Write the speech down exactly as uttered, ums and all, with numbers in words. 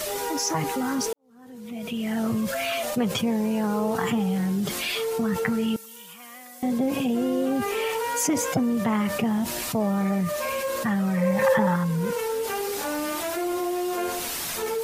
I've lost a lot of video material, and luckily we had a system backup for our um,